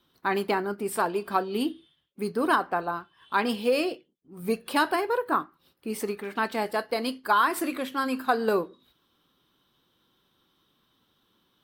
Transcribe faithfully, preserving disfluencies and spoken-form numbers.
आणि त्यानं ती साली खाल्ली विदुरात आला. आणि हे विख्यात आहे बरं का, की श्रीकृष्णाच्या ह्याच्यात त्यांनी काय श्रीकृष्णाने खाल्लं.